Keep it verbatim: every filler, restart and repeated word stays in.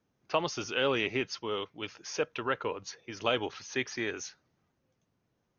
Thomas's earlier hits were with Scepter Records, his label for six years.